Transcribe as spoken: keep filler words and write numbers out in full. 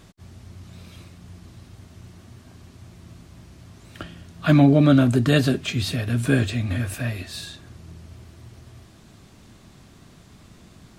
I'm a woman of the desert, she said, averting her face.